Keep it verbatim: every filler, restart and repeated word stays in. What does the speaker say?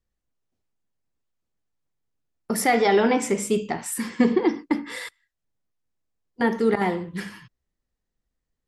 O sea, ya lo necesitas. Natural.